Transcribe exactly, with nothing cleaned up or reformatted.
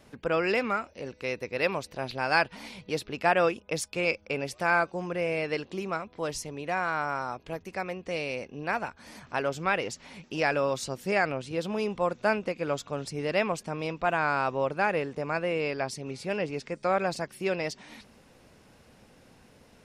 El problema, el que te queremos trasladar y explicar hoy, es que en esta cumbre del clima pues se mira prácticamente nada a los mares y a los océanos, y es muy importante que los consideremos también para abordar el tema de las emisiones, y es que todas las acciones